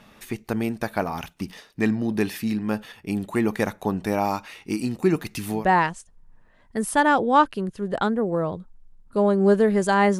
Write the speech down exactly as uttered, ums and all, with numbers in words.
perfettamente a calarti nel mood del film e in quello che racconterà e in quello che ti vuole. Fast and set out walking through the underworld, going whither his eyes